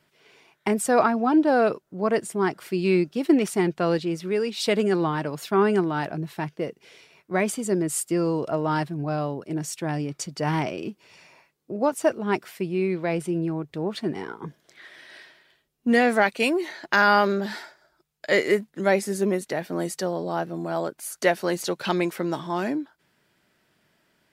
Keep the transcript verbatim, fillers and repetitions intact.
And so I wonder what it's like for you, given this anthology is really shedding a light or throwing a light on the fact that racism is still alive and well in Australia today. What's it like for you raising your daughter now? Nerve-wracking. Um, it, it, racism is definitely still alive and well. It's definitely still coming from the home.